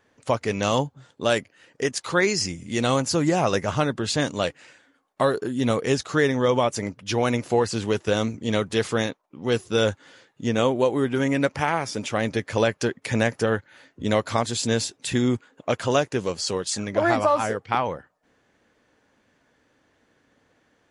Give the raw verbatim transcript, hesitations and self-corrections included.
fucking know. Like, it's crazy, you know? And so, yeah, like one hundred percent, like, are, you know, is creating robots and joining forces with them, you know, different with the, you know, what we were doing in the past and trying to collect, connect our, you know, consciousness to a collective of sorts and to go have a also, higher power.